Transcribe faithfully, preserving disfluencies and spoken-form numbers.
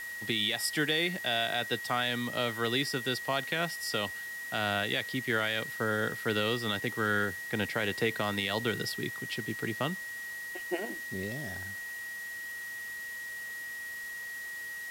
be yesterday uh, at the time of release of this podcast. So uh, yeah, keep your eye out for, for those. And I think we're going to try to take on the Elder this week, which should be pretty fun. Mm-hmm. Yeah.